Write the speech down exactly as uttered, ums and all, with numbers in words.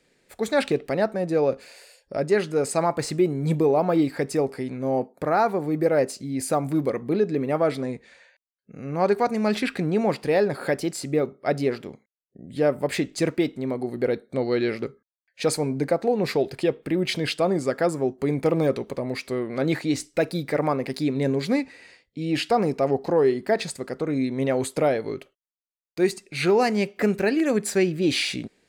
Вкусняшки — это понятное дело. Одежда сама по себе не была моей хотелкой, но право выбирать и сам выбор были для меня важны. Но адекватный мальчишка не может реально хотеть себе одежду. Я вообще терпеть не могу выбирать новую одежду. Сейчас вон Декатлон ушел, так я привычные штаны заказывал по интернету, потому что на них есть такие карманы, какие мне нужны, и штаны того кроя и качества, которые меня устраивают. То есть желание контролировать свои вещи